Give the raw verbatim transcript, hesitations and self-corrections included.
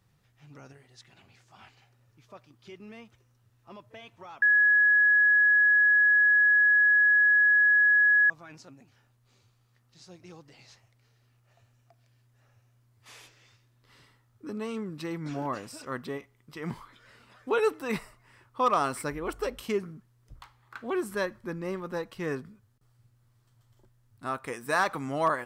And brother, it is gonna be fun. You fucking kidding me? I'm a bank robber. I'll find something. Just like the old days. The name Jay Morris, or Jay Jay Morris. What is the... Hold on a second. What's that kid... What is that, the name of that kid? Okay, Zach Morris.